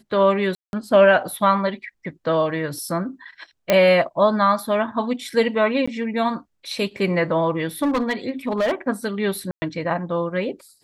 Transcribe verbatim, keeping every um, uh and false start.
doğruyorsun. Sonra soğanları küp küp doğruyorsun. Ee, ondan sonra havuçları böyle jülyon şeklinde doğruyorsun. Bunları ilk olarak hazırlıyorsun önceden doğrayıp.